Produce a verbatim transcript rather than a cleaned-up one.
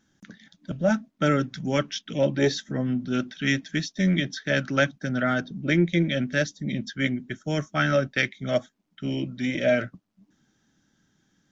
The blackbird watched all this from the tree, twisting its head left and right, blinking and testing its wing, before finally taking off to the air.